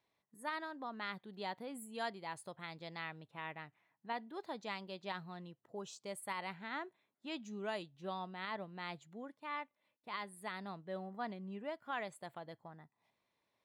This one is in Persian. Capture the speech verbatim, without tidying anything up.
زنان با محدودیت‌های زیادی دست و پنجه نرم می‌کردن و دو تا جنگ جهانی پشت سر هم یه جورایی جامعه رو مجبور کرد که از زنان به عنوان نیروی کار استفاده کنن.